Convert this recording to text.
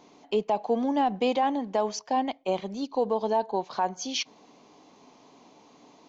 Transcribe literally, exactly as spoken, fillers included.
eta komuna beran dauzkan erdiko bordako frantzisko